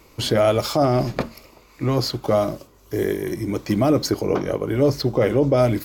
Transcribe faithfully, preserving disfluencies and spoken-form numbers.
שההלכה לא עסוקה, היא מתאימה לפסיכולוגיה, אבל היא לא עסוקה, היא לא באה